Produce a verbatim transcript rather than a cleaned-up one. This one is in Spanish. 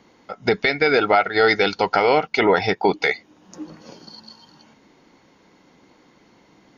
Depende del barrio y del tocador que lo ejecute.